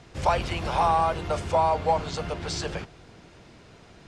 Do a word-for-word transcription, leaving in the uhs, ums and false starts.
fighting hard in the far waters of the Pacific.